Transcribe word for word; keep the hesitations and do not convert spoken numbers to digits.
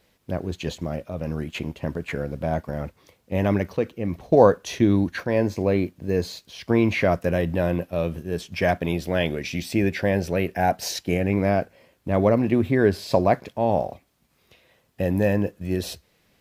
That was just my oven reaching temperature in the background. And I'm going to click import to translate this screenshot that I'd done of this Japanese language. You see the Translate app scanning that. Now what I'm going to do here is select all. And then this